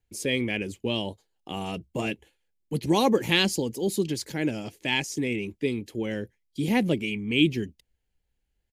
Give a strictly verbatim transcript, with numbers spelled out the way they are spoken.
saying that as well. Uh, but with Robert Hassel, it's also just kind of a fascinating thing to where he had like a major